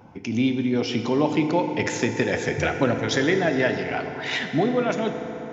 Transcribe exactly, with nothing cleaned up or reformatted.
equilibrio psicológico, etcétera, etcétera. Bueno, pues Elena ya ha llegado. Muy buenas noches.